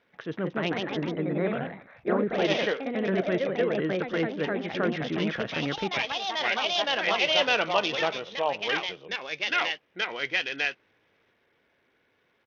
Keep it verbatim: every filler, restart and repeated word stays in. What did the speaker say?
Because there's no banks in, in the neighborhood. The only place, and the only place to do it is the place that charges you interest on your paycheck. Any amount of money, any amount of money is not going to solve racism. No, again, no, no, again, and that.